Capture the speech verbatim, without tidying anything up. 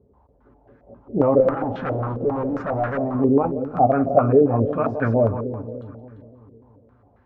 Gaur egun San Antonio eliza dagoen inguruan arrantzaleen auzoa zegoen.